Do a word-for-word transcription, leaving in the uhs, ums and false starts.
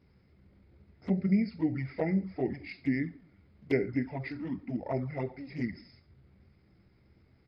Companies will be fined for each day that they contribute to unhealthy haze.